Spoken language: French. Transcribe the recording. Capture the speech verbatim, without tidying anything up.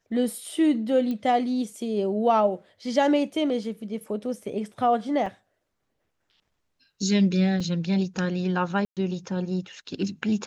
Le sud de l'Italie, c'est waouh. J'ai jamais été, mais j'ai vu des photos, c'est extraordinaire. J'aime bien, j'aime bien l'Italie, la vibe de l'Italie, tout ce qui est l'Italie